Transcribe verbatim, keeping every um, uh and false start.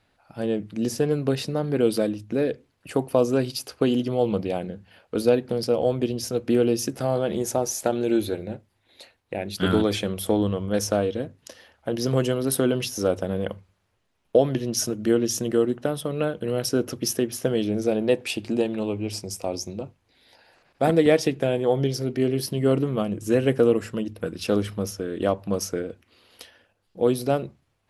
Hani lisenin başından beri özellikle çok fazla hiç tıpa ilgim olmadı yani. Özellikle mesela on birinci sınıf biyolojisi tamamen insan sistemleri üzerine. Yani işte Evet. dolaşım, solunum vesaire. Hani bizim hocamız da söylemişti zaten hani on birinci sınıf biyolojisini gördükten sonra üniversitede tıp isteyip istemeyeceğiniz hani net bir şekilde emin olabilirsiniz tarzında. Ben de gerçekten hani on birinci sınıf biyolojisini gördüm ve hani zerre kadar hoşuma gitmedi. Çalışması, yapması. O yüzden